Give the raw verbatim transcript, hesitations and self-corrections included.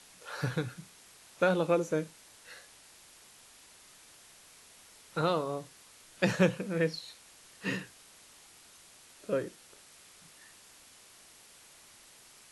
سهلة خالص أهي. آه، آه. ماشي. طيب.